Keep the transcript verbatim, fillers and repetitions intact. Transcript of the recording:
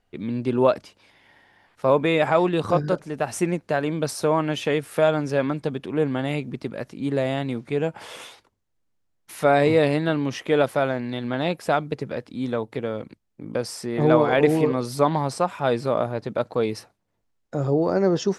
من دلوقتي. فهو بيحاول يخطط لتحسين التعليم، بس هو انا شايف فعلا زي ما انت بتقول المناهج بتبقى تقيلة يعني وكده. فهي هنا المشكلة فعلا ان المناهج ساعات بتبقى تقيلة وكده، بس لو هو عارف هو ينظمها صح هيز- هتبقى كويسة. هو انا بشوف